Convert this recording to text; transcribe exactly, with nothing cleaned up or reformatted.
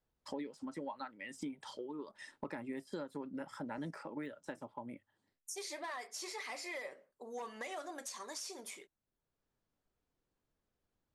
投有什么就往那里面进行投入了，我感觉这就很难能可贵的在这方面。其实吧，其实还是我没有那么强的兴趣。